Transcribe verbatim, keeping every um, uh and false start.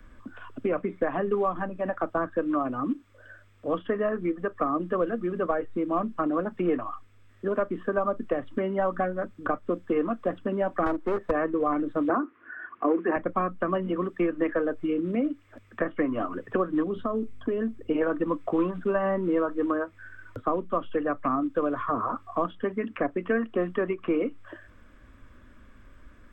අපි අපි සැහැල්ලු වාහන ගැන කතා කරනවා නම් ඕස්ට්‍රේලියාවේ විවිධ ප්‍රාන්තවල විවිධ වයස් සීමාවන් පනවලා තියෙනවා. ඒකට අපි ඉස්සෙල්ලාම අපි ටැස්මේනියාව ගත්තොත් එහෙම ටැස්මේනියා ප්‍රාන්තයේ සැහැල්ලු වාහන සඳහා අවුරුදු හැට පහක් තමයි ඒගොල්ලෝ තීරණය කරලා තියෙන්නේ ටැස්මේනියාවල. ඒකට නිව් සවුත් වේල්ස්, ඒ වගේම ක්වීන්ස්ලෑන්ඩ්, ඒ වගේම සවුත් ඕස්ට්‍රේලියා ප්‍රාන්තවල හා ඕස්ට්‍රේලියන් කැපිටල් ටෙරිටරි එකේ